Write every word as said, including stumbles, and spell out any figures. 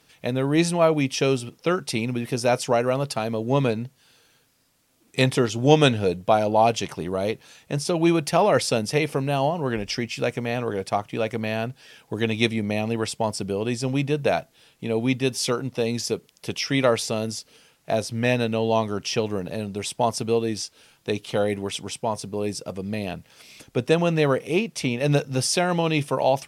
And the reason why we chose thirteen was because that's right around the time a woman enters womanhood biologically, right? And so we would tell our sons, hey, from now on, we're going to treat you like a man. We're going to talk to you like a man. We're going to give you manly responsibilities. And we did that. You know, we did certain things to, to treat our sons as men and no longer children. And the responsibilities they carried were responsibilities of a man. But then when they were eighteen, and the, the ceremony for all three